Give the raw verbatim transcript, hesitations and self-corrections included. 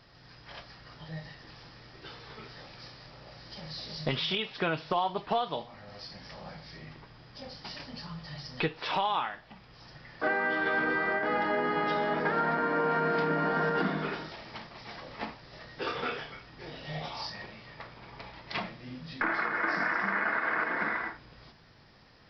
And she's going to solve the puzzle. Guitar.